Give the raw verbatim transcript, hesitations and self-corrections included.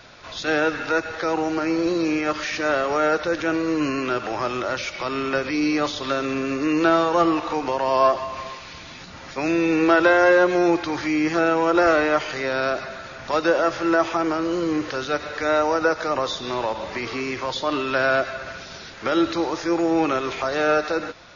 سيذكر من يخشى ويتجنبها الأشقى الذي يصلى النار الكبرى ثم لا يموت فيها ولا يحيا قد أفلح من تزكى وذكر اسم ربه فصلى بل تؤثرون الحياة